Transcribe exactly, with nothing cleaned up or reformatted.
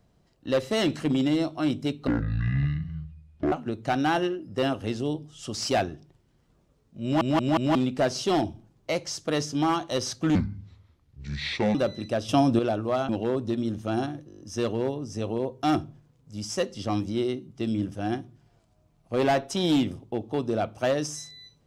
Les faits incriminés ont été commis par le canal d'un réseau social. Moi, moi, communication expressément exclue du champ d'application de la loi numéro deux mille vingt zéro zéro un du sept janvier deux mille vingt relative au code de la presse